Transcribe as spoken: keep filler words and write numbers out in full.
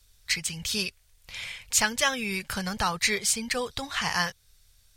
持警惕，强降雨可能导致新州东海岸